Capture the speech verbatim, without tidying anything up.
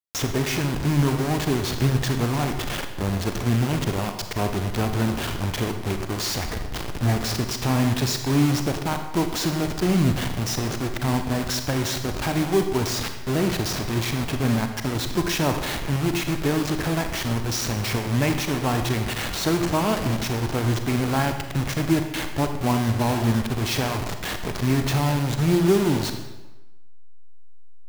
Exhibition Inner Waters Into the Light runs at the United Arts Club in Dublin until April second. Next, it's time to squeeze the fat books in the thin and see if we can't make space for Paddy Woodworth's latest addition to the Naturalist Bookshelf, in which he builds a collection of essential nature writing. So far, each author has been allowed to contribute but one volume to the shelf. But new times, new rules.